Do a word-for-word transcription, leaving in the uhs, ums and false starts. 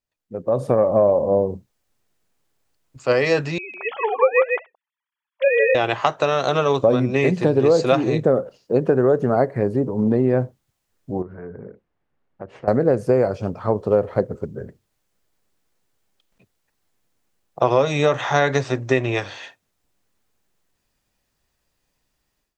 بتأثر اه اه. فهي دي. يعني حتى انا انا لو طيب تمنيت انت ان السلاح دلوقتي، ي- انت انت دلوقتي معاك هذه الأمنية، وهتعملها ازاي عشان تحاول تغير حاجة في الدنيا؟ اغير حاجة في الدنيا.